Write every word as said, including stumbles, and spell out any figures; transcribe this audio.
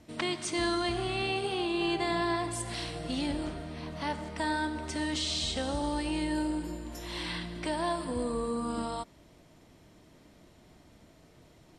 Between us, you have come to show you go.